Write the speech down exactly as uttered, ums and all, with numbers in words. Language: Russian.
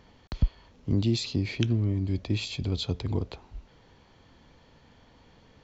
индийские фильмы две тысячи двадцатый год